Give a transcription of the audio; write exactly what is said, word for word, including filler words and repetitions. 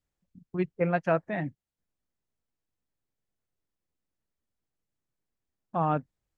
Quiz खेलना चाहते हैं? हाँ,